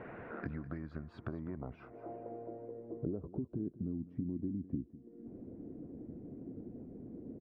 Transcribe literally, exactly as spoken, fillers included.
Ljubezen sprejemaš. Lahko te naučimo deliti.